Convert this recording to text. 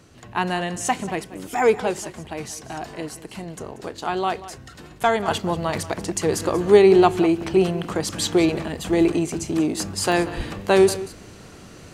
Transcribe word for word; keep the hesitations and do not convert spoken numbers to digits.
And then in second place, very close second place, uh, is the Kindle, which I liked very much more than I expected to. It's got a really lovely, clean, crisp screen and it's really easy to use. So those